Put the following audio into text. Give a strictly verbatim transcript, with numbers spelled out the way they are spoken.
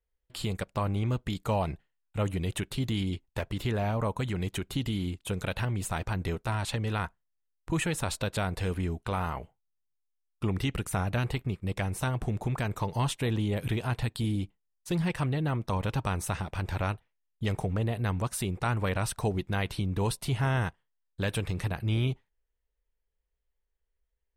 เคียงกับตอนนี้เมื่อปีก่อนเราอยู่ในจุดที่ดีแต่ปีที่แล้วเราก็อยู่ในจุดที่ดีจนกระทั่งมีสายพันธุ์เดลต้าใช่ไหมล่ะผู้ช่วยศาสตราจารย์เทอร์วิลกล่าวกลุ่มที่ปรึกษาด้านเทคนิคในการสร้างภูมิคุ้มกันของออสเตรเลียหรืออาร์ทากีซึ่งให้คำแนะนำต่อรัฐบาลสหพันธรัฐยังคงไม่แนะนำวัคซีนต้านไวรัสโควิด สิบเก้า โดสที่ห้าและจนถึงขณะนี้